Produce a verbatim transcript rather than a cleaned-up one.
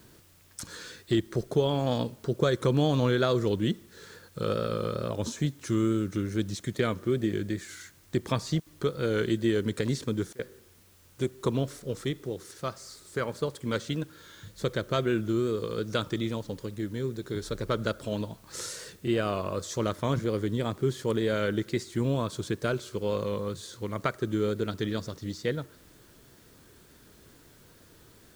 Et pourquoi, pourquoi et comment on en est là aujourd'hui. Euh, ensuite, je, je vais discuter un peu des, des, des principes euh, et des mécanismes de, faire, de comment on fait pour face, faire en sorte qu'une machine soit capable de, d'intelligence, entre guillemets, ou de, que soit capable d'apprendre. Et euh, sur la fin, je vais revenir un peu sur les, les questions sociétales, sur, euh, sur l'impact de, de l'intelligence artificielle.